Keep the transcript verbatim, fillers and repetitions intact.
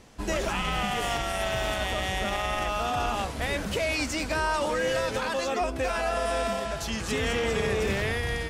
네. 아, 엠케이지가 올라가는 건가요? 지지.